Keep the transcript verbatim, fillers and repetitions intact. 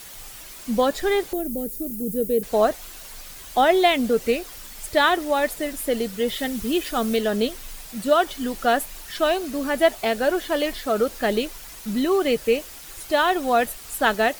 বছরের পর বছর গুজবের পর অরল্যান্ডোতে স্টার ওয়ার্সের সেলিব্রেশন ভি সম্মেলনে জর্জ লুকাস স্বয়ং দু হাজার এগারো সালের শরৎকালে ব্লু রেতে স্টার ওয়ার্স সাগার